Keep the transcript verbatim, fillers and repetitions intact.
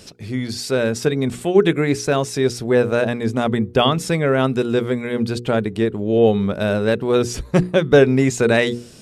who's uh, sitting in four degrees Celsius weather and has now been dancing around the living room just trying to get warm. Uh, that was Bernice. And hey,